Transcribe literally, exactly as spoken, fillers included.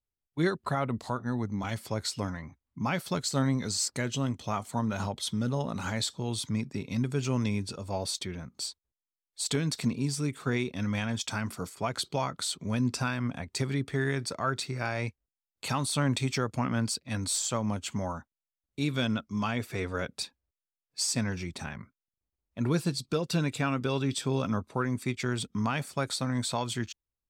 We are proud to partner with MyFlex Learning. MyFlex Learning is a scheduling platform that helps middle and high schools meet the individual needs of all students. Students can easily create and manage time for flex blocks, win time, activity periods, R T I, counselor and teacher appointments, and so much more. Even my favorite, Synergy Time. And with its built-in accountability tool and reporting features, MyFlex Learning solves your